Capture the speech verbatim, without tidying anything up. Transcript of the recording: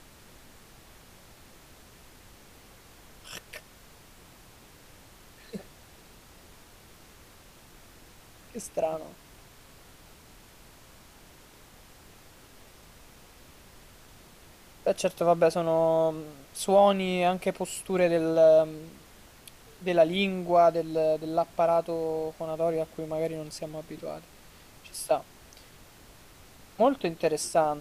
Che strano. Beh, certo, vabbè, sono mm, suoni e anche posture del, mm, della lingua, del- dell'apparato fonatorio a cui magari non siamo abituati. Ci sta. Molto interessante.